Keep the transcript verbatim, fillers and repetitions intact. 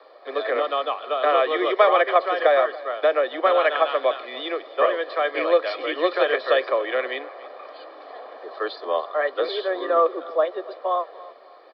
Look at no, him. No, no, no. No, no, you, you might want to cuff this guy up. No, no, you might no, want to no, cuff no, him no. up. You know, don't bro, even try me he like looks, that. He looks like a psycho. You know what I mean? Okay, first of all, all right. Do either you know who planted this bomb?